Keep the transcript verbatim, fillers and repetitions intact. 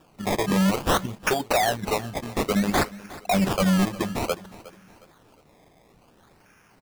über den nächsten totalen Sonnenfinsternis ein Vermögen